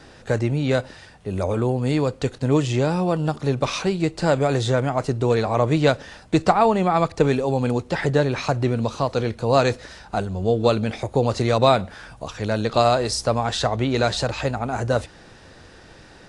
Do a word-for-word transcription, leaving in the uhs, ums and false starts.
الأكاديمية للعلوم والتكنولوجيا والنقل البحري التابع لجامعة الدول العربية بالتعاون مع مكتب الأمم المتحدة للحد من مخاطر الكوارث الممول من حكومة اليابان. وخلال اللقاء استمع الشعبي إلى شرح عن أهداف